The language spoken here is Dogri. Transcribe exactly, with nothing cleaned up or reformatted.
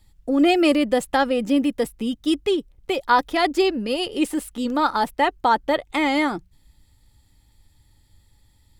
उ'नें मेरे दस्तावेजें दी तसदीक कीती ते आखेआ जे में इस स्कीमा आस्तै पात्तर है आं।